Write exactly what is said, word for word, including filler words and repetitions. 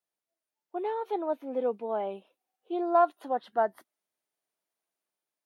When Alvin was a little boy, he loved to watch Bugs